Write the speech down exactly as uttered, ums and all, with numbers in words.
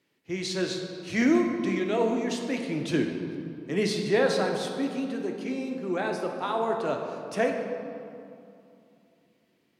He says, Hugh, do you know who you're speaking to? And he says, yes, I'm speaking to the king who has the power to take